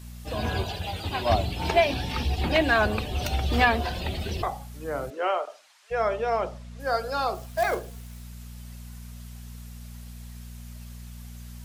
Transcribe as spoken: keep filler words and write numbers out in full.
Hey, Renan. Yan. Yan, yan. Yan, yan. Yan, yan. Ew.